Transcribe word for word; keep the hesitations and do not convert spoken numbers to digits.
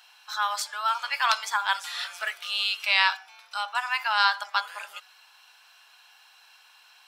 kaos doang. Tapi kalau misalkan pergi kayak apa namanya ke tempat pernikahan